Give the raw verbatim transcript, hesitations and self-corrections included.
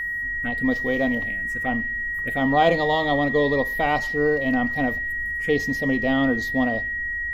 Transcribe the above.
Not too much weight on your hands. If I'm if I'm riding along, I want to go a little faster and I'm kind of chasing somebody down or just want to